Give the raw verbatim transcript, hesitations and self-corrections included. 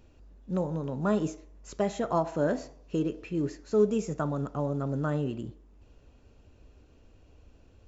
no no no mine is special offers headache pills so this is number our number nine already